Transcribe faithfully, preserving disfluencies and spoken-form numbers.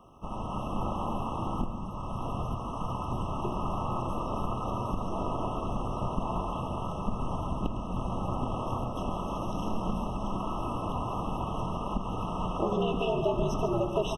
We need B M Ws to push